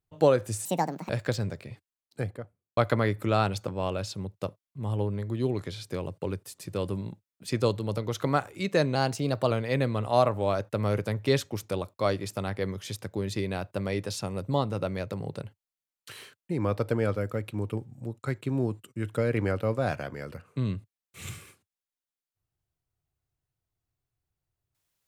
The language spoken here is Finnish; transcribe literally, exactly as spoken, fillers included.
poliittisesti sitoutunut. Ehkä sen takia. Ehkä. Vaikka mäkin kyllä äänestän vaaleissa, mutta mä haluan niin kuin julkisesti olla poliittisesti sitoutum- sitoutumaton, koska mä itse näen siinä paljon enemmän arvoa, että mä yritän keskustella kaikista näkemyksistä kuin siinä, että mä itse sanon, että mä oon tätä mieltä muuten. Niin, mä oon tätä mieltä ja kaikki muut, kaikki muut jotka on eri mieltä, on väärää mieltä. Mm.